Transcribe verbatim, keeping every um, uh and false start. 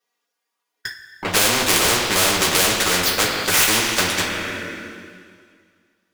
Then the old man began to inspect the sheep and